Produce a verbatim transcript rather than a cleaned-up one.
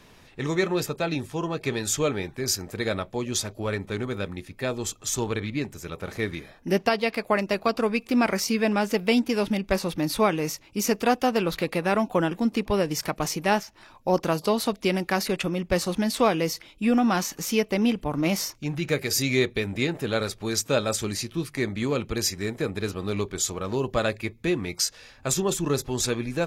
El gobierno estatal informa que mensualmente se entregan apoyos a cuarenta y nueve damnificados sobrevivientes de la tragedia. Detalla que cuarenta y cuatro víctimas reciben más de veintidós mil pesos mensuales y se trata de los que quedaron con algún tipo de discapacidad. Otras dos obtienen casi ocho mil pesos mensuales y uno más siete mil por mes. Indica que sigue pendiente la respuesta a la solicitud que envió al presidente Andrés Manuel López Obrador para que Pemex asuma su responsabilidad